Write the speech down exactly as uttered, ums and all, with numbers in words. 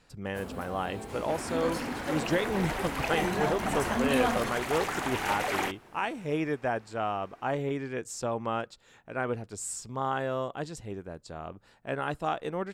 to manage my life, but also it was draining me of my will to live or my will to be happy. I hated that job. I hated it so much, and I would have to smile. I just hated that job. And I thought in order